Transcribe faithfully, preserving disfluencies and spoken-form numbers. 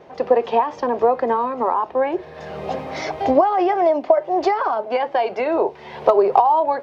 To put a cast on a broken arm or operate? Well, you have an important job. Yes, I do. But we all work